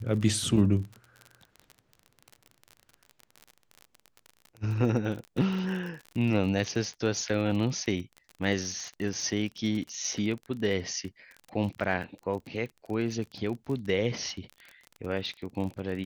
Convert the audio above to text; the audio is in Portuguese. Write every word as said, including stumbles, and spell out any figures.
absurdo. Não, nessa situação eu não sei, mas eu sei que se eu pudesse comprar qualquer coisa que eu pudesse, eu acho que eu compraria